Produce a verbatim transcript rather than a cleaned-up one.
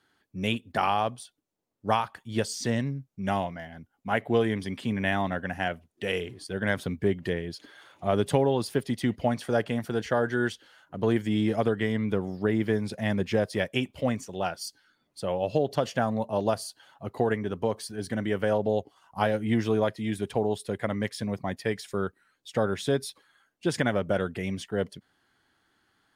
Nate Dobbs, Rock Ya-Sin. No, man. Mike Williams and Keenan Allen are going to have days. They're going to have some big days. Uh, the total is fifty-two points for that game for the Chargers. I believe the other game, the Ravens and the Jets, yeah, eight points less. So a whole touchdown uh, less, according to the books, is going to be available. I usually like to use the totals to kind of mix in with my takes for starter sits. Just going to have a better game script.